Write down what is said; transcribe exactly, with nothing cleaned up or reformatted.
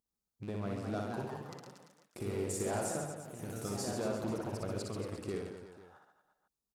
de maíz blanco que se asa, entonces ya tú lo acompañas con lo que quieras.